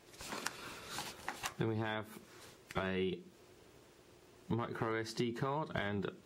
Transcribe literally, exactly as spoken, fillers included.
Then we have a micro S D card and